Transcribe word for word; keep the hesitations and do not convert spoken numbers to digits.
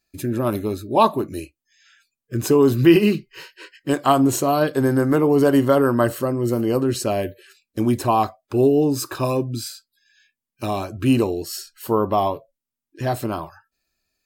He turns around. He goes, walk with me. And so it was me on the side, and in the middle was Eddie Vedder, and my friend was on the other side. And we talked Bulls, Cubs, uh, Beatles for about half an hour.